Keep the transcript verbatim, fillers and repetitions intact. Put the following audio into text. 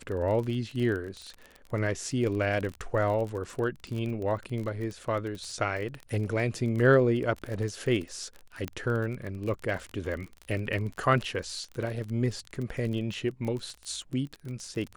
after all these years, when I see a lad of twelve or fourteen walking by his father's side and glancing merrily up at his face, I turn and look after them, and am conscious that I have missed companionship most sweet and sacred.